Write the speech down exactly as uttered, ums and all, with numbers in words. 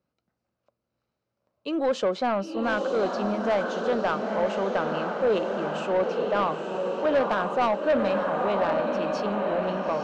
英国首相苏纳克今天在执政党保守党年会演说提到，为了打造更美好未来，减轻国民保